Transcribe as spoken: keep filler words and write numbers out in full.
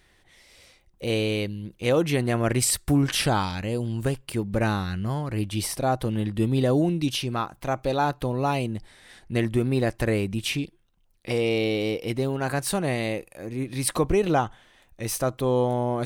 E, e oggi andiamo a rispulciare un vecchio brano registrato nel duemilaundici ma trapelato online nel duemilatredici, e, ed è una canzone, riscoprirla è stato,